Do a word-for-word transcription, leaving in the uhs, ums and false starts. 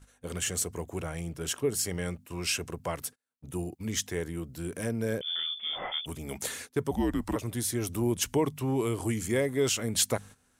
A Renascença procura ainda esclarecimentos por parte do Ministério de Ana Godinho. Tempo agora para as notícias do desporto. Rui Viegas, em destaque.